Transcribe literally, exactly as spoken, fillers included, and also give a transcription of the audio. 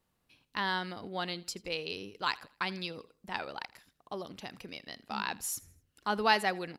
um, wanted to be like, I knew they were like a long-term commitment vibes. Otherwise I wouldn't